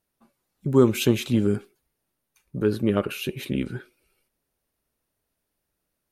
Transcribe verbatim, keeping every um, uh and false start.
I byłem szczęśliwy, bez miary szczęśliwy.